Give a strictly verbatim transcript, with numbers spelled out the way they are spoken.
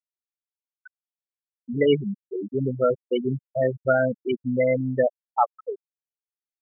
Leiden, the university in Erfurt, is named after him.